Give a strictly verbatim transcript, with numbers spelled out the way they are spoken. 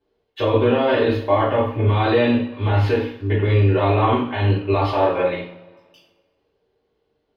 Chaudhara is part of Himalayan massif between Ralam and Lasar Valley.